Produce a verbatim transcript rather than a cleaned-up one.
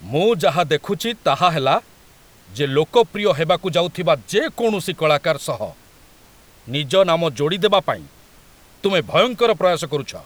ମୁଁ ଯାହା ଦେଖୁଛି ତାହା ହେଲା ଯେ ଲୋକପ୍ରିୟ ହେବାକୁ ଯାଉଥିବା ଯେକୌଣସି କଳାକାର ସହ ନିଜ ନାମ ଯୋଡ଼ିଦେବା ପାଇଁ ତୁମେ ଭୟଙ୍କର ପ୍ରୟାସ କରୁଛ।